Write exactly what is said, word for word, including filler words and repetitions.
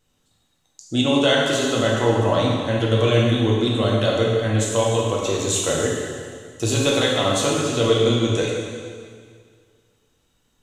We know that this is the matter of drawing and the double entry would be drawing debit and stock or purchases credit. This is the correct answer which is available with the